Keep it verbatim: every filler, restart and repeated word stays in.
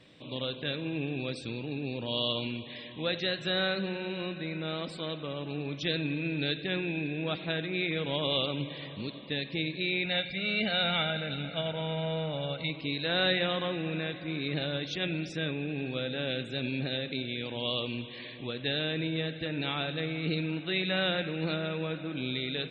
وسرورا وجزاهم بما صبروا جنة وحريرا متكئين فيها على الأرائك لا يرون فيها شمسا ولا زمهريرا ودانية عليهم ظلالها وذللت